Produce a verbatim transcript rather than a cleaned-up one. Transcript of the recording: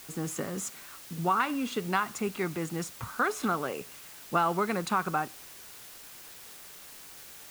businesses, why you should not take your business personally. Well, we're going to talk about